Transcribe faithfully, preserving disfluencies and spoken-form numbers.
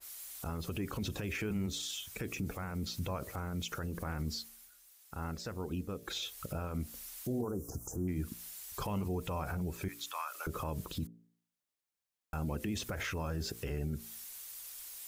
Um, so I do consultations, coaching plans, diet plans, training plans, and several ebooks, um, all related to carnivore diet, animal foods diet, low carb, keto. Um, I do specialize in